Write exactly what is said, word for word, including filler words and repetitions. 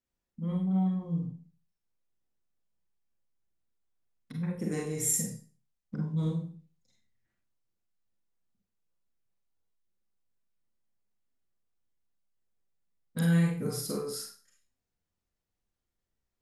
Hum, ai, que delícia. Uhum. Ai, que gostoso.